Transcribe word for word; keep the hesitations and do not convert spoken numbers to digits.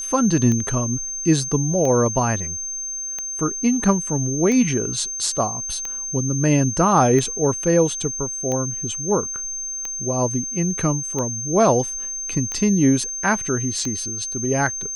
Funded income is the more abiding. For income from wages stops when the man dies or fails to perform his work, while the income from wealth continues after he ceases to be active.